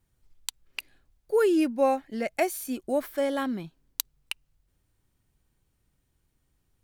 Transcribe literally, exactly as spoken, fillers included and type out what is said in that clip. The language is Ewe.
Ku yibɔ le esi wofe la me.